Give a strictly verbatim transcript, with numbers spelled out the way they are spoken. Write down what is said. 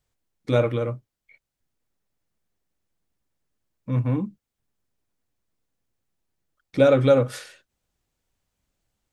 Claro, claro. Ujú. Claro, claro.